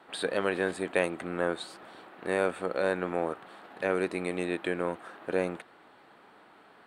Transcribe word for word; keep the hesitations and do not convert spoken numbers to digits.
emergency tank, nurse, and more. Everything you needed to know. Rank